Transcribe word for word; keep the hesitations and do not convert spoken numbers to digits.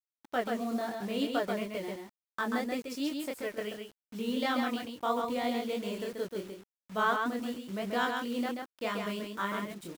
പതിമൂന്ന് മെയ് പതിനെട്ടിന് അന്നത്തെ ചീഫ് സെക്രട്ടറി ലീലാമണി പൗഡ്യാലിന്റെ നേതൃത്വത്തിൽ വാഗ്മതി മെഗാ ക്ലീനപ്പ് ക്യാമ്പയിൻ ആരംഭിച്ചു.